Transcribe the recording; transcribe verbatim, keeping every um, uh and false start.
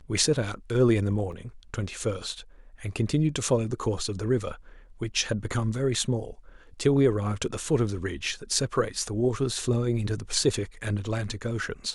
We set out early in the morning, twenty-first, and continued to follow the course of the river, which had become very small, till we arrived at the foot of the ridge that separates the waters flowing into the Pacific and Atlantic Oceans.